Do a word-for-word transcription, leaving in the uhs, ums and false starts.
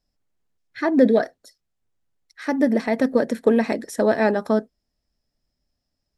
حدد وقت. حدد لحياتك وقت في كل حاجة، سواء علاقات